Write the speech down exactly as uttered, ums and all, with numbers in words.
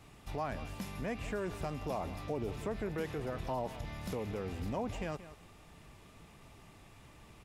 Clients, make sure it's unplugged or the circuit breakers are off so there's no chance